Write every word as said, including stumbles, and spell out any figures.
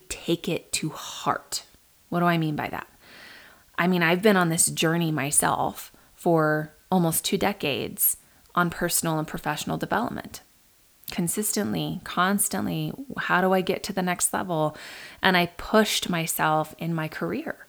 take it to heart. What do I mean by that? I mean, I've been on this journey myself for almost two decades on personal and professional development. Consistently, constantly, how do I get to the next level? And I pushed myself in my career.